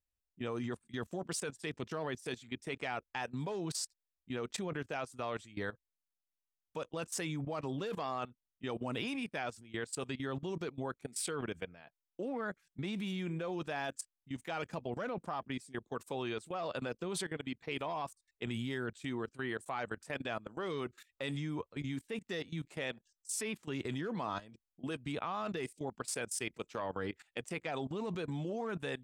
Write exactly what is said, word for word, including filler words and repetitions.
You know, your your four percent state withdrawal rate says you could take out at most, you know, two hundred thousand dollars a year. But let's say you want to live on, you know, one hundred eighty thousand dollars a year so that you're a little bit more conservative in that. Or maybe you know that you've got a couple of rental properties in your portfolio as well, and that those are going to be paid off in a year or two or three or five or ten down the road. And you you think that you can safely, in your mind, live beyond a four percent safe withdrawal rate and take out a little bit more than